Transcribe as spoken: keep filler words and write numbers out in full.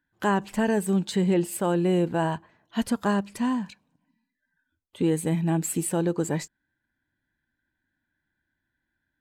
قبلتر از اون چهل ساله و حتی قبلتر. توی ذهنم سی سال گذشته